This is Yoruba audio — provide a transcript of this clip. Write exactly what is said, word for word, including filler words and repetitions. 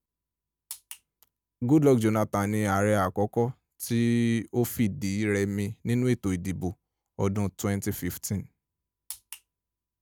Goodluck Jonathan ni ààrẹ àkọ́kọ́ tí ó fìdí rẹmi nínú ètò ìdìbò ọdún twenty fifteen.